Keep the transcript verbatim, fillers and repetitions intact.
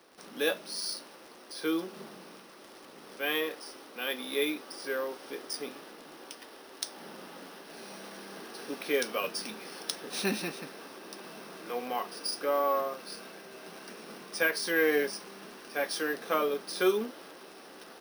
Lips, two, Vance, ninety-eight, zero, fifteen. Who cares about teeth? No marks and scars. Texture is texture and color two.